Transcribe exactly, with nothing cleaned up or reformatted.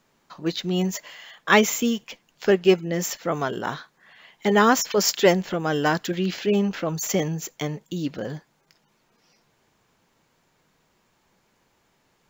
which means I seek forgiveness from Allah and ask for strength from Allah to refrain from sins and evil.